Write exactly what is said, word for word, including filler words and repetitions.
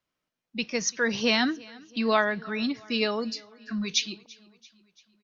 Because for him you are a green field from which he